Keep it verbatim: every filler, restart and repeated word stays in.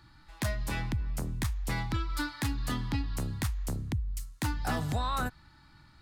I want